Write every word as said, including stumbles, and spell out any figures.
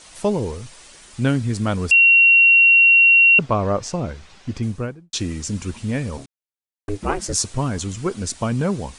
Follower, knowing his man was at the bar outside, eating bread and cheese and drinking ale. The surprise was witnessed by no one.